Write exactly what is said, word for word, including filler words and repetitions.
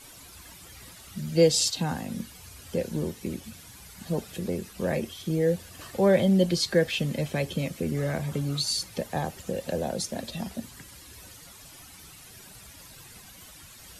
this time that will be hopefully right here, or in the description if I can't figure out how to use the app that allows that to happen.